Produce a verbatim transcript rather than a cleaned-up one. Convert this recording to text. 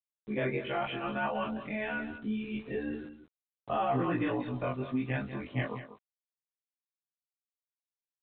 we got to get Josh in on that one, and he is uh, really dealing with some stuff this weekend, so we can't record.